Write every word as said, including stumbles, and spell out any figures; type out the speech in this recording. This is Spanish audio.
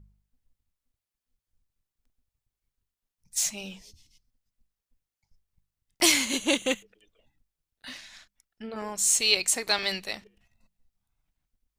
Sí. No, sí, exactamente.